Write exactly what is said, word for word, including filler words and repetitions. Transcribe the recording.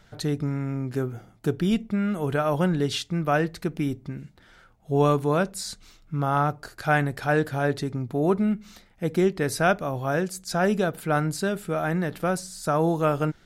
Ge- Gebieten oder auch in lichten Waldgebieten. Rohrwurz mag keine kalkhaltigen Boden, er gilt deshalb auch als Zeigerpflanze für einen etwas saureren